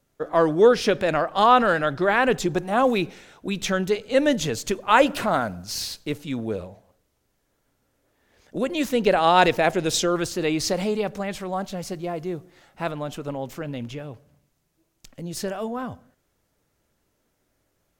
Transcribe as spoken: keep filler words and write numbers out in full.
our worship and our honor and our gratitude, but now we, we turn to images, to icons, if you will. Wouldn't you think it odd if after the service today you said, hey, do you have plans for lunch? And I said, yeah, I do. Having lunch with an old friend named Joe. And you said, oh, wow.